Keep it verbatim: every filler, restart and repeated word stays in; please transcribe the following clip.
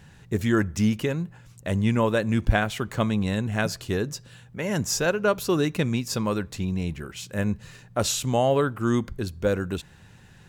If you're a deacon and you know that new pastor coming in has kids, man, set it up so they can meet some other teenagers. And a smaller group is better to